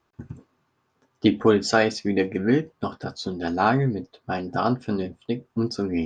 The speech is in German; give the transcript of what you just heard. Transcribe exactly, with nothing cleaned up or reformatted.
Die Polizei ist weder gewillt noch dazu in der Lage, mit Majdan vernünftig umzugehen.